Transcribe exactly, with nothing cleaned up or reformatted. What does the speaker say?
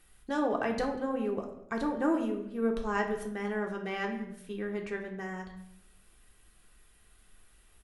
No, I don't know you. I don't know you, he replied with the manner of a man whom fear had driven mad.